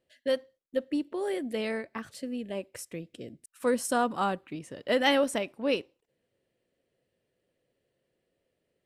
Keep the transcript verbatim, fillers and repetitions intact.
that the people in there actually like Stray Kids for some odd reason. And I was like, wait,